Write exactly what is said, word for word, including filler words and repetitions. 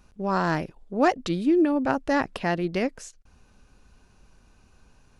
Why, what do you know about that, Caddy Dix?